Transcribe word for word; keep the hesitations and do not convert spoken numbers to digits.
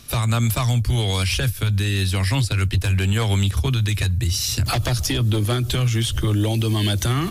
Farnam Farampour, chef des urgences à l'hôpital de Niort, au micro de D quatre B. À partir de vingt heures jusqu'au lendemain matin,